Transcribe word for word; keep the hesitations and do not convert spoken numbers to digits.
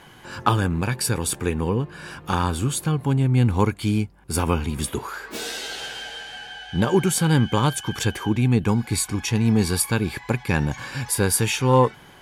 Ale mrak se rozplynul a zůstal po něm jen horký, zavlhlý vzduch. Na udusaném plácku před chudými domky stlučenými ze starých prken se sešlo